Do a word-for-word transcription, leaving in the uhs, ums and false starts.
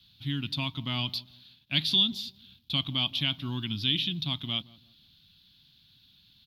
here to talk about excellence, talk about chapter organization, talk about